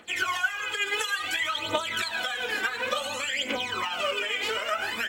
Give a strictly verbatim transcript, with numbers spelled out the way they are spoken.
I'll be ninety on my deathbed and bowling or rather later.